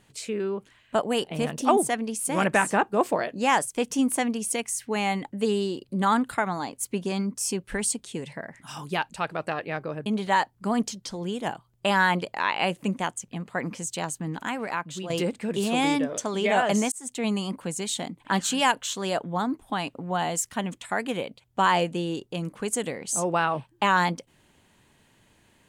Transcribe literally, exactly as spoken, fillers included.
to... But wait, and, fifteen seventy-six. Oh, you want to back up? Go for it. Yes, fifteen seventy-six, when the non-Carmelites begin to persecute her. Oh, yeah. Talk about that. Yeah, go ahead. Ended up going to Toledo. And I, I think that's important because Jasmine and I were actually we did go to in Toledo. Toledo yes. And this is during the Inquisition. And she actually at one point was kind of targeted by the inquisitors. Oh, wow. And